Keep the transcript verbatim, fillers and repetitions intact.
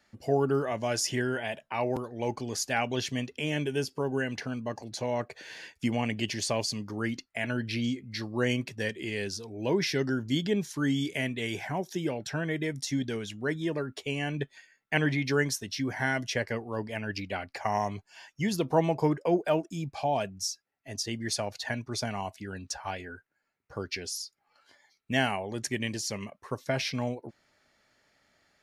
supporter of us here at our local establishment and this program, Turnbuckle Talk. If you want to get yourself some great energy drink that is low sugar, vegan free, and a healthy alternative to those regular canned energy drinks that you have, check out rogue energy dot com. Use the promo code O L E pods and save yourself ten percent off your entire purchase. Now, let's get into some professional